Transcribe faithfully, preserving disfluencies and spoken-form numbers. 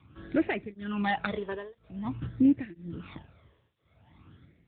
Lo sai che il mio nome arriva dal latino? Mutandis.